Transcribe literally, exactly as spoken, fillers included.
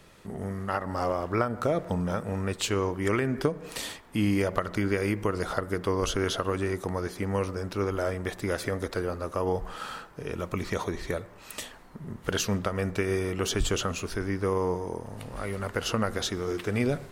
un arma blanca, una, un hecho violento, y a partir de ahí pues dejar que todo se desarrolle, como decimos, dentro de la investigación que está llevando a cabo eh, la Policía Judicial. Presuntamente los hechos han sucedido, hay una persona que ha sido detenida